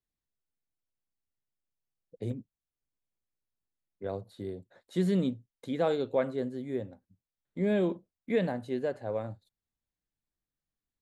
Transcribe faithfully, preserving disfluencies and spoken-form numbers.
诶，了解。其实你提到一个关键字越南，因为越南其实在台湾